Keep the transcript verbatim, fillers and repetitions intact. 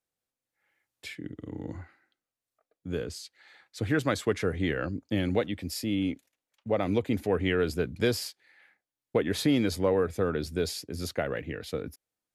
to this. So here's my switcher here. And what you can see, what I'm looking for here is that this, what you're seeing, this lower third is this, is this guy right here. So it's